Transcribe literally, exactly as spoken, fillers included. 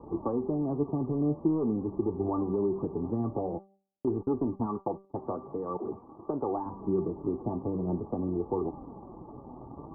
pricing as a campaign issue. I mean, just to give one really quick example, there's a group in town called Protect Our Care, which spent the last year basically campaigning on defending the Affordable